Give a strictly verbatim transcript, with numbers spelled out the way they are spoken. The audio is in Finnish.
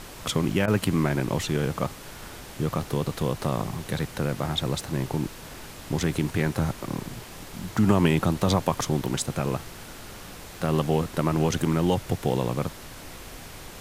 Se on jälkimmäinen osio, joka, joka tuota, tuota, käsittelee vähän sellaista niin kuin musiikin pientä dynamiikan tasapaksuuntumista tällä, tällä tämän vuosikymmenen loppupuolella